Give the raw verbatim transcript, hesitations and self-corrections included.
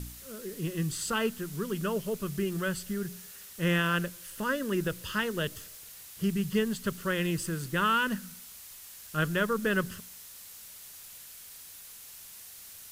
in sight, really no hope of being rescued. And finally, the pilot, he begins to pray, and he says, God, I've never been a